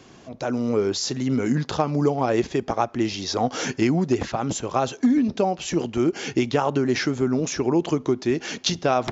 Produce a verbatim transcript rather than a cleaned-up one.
pantalons euh, slim ultra moulants à effet paraplégisant et où des femmes se rasent une tempe sur deux et gardent les cheveux longs sur l'autre côté, quitte à avoir